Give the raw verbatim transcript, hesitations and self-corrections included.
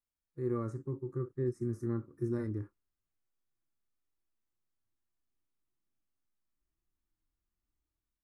pero hace poco creo que, si no estoy mal, es la India.